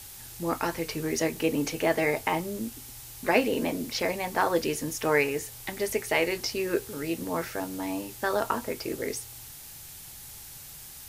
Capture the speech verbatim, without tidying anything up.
more author tubers are getting together and writing and sharing anthologies and stories. I'm just excited to read more from my fellow author tubers.